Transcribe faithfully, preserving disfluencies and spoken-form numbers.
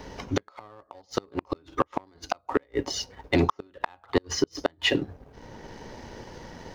The car also includes performance upgrades, include active suspension.